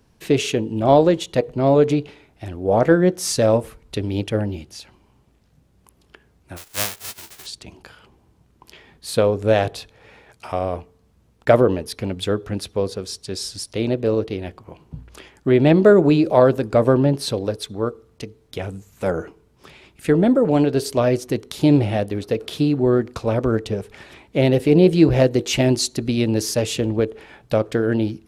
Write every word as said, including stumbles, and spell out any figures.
Sufficient knowledge, technology, and water itself to meet our needs. Now that's interesting. So that uh, governments can observe principles of sustainability and equitable. Remember, we are the government, so let's work together. If you remember one of the slides that Kim had, there's that key word collaborative. And if any of you had the chance to be in this session with Doctor Ernie